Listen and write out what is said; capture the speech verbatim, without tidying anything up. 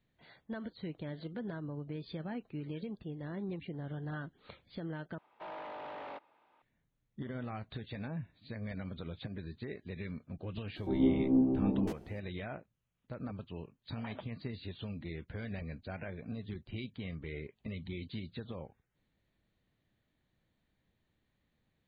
Number two can riba number be sheba gulerim tina nyamshunarona shamla ka Irala Tuchina, Sanga number to Chambiji, let him Gozo Shogi, Tanto Telia, that number two, Sanga Kense Shisungi, Pernang and Zara need to take in be in a gauge, Jazo.